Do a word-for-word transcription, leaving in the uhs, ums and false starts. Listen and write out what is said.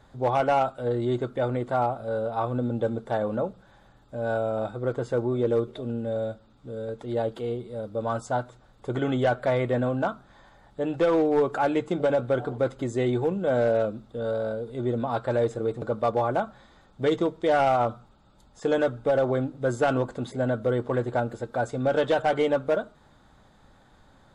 በኋላ የኢትዮጵያ ሁኔታ አሁንም እንደምታየው ነው ህብረተሰቡ የለውጡን ጥያቄ በማንሳት ትግሉን ያካሄደ ነውና እንደው ቃሊቲን በነበርክበት ጊዜ ይሁን ኢብን ማዕከላዊ እስር ቤት ገባ በኋላ በኢትዮጵያ ስለነበረ ወይም በዛን ወቅትም ስለነበረ የፖለቲካ እንቅስቃሴ መረጃ ታገኝ ነበር